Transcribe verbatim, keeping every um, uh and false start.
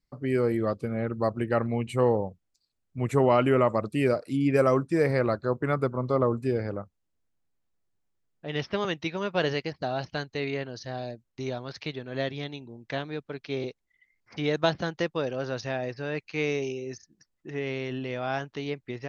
rápido y va a tener, va a aplicar mucho, mucho value a la partida. Y de la ulti de Gela, ¿qué opinas de pronto de la ulti de Gela? En este momentico me parece que está bastante bien, o sea, digamos que yo no le haría ningún cambio porque sí es bastante poderosa, o sea, eso de que es- se levante y empiece